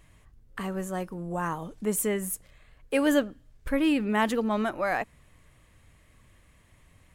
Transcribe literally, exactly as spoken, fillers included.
I was like, wow, this is, it was a pretty magical moment where I